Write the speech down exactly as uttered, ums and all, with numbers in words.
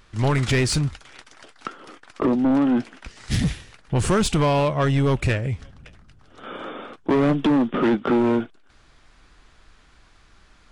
Good morning, Jason. Good morning. Well, first of all, are you okay? Well, I'm doing pretty good.